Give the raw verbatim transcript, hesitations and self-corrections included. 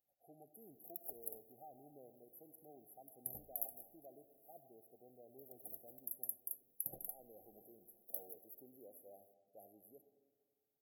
homogen trup, de har nu med, med fem mål frem for nogen, der måske var lidt træt efter den der nedrykkende anden division. Meget mere homogen, og det skulle vi også være. Der har vi virkelig